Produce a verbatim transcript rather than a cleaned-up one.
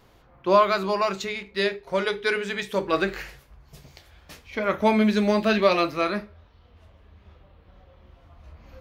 Doğalgaz boruları çekikti. Kolektörümüzü biz topladık. Şöyle kombimizin montaj bağlantıları.